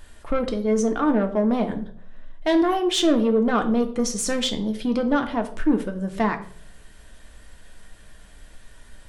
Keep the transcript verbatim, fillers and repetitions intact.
quoted as an honorable man, and I am sure he would not make this assertion if he did not have proof of the fact.